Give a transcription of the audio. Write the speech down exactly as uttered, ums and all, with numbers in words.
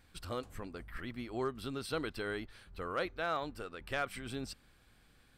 hunt from the creepy orbs in the cemetery to right down to the captures in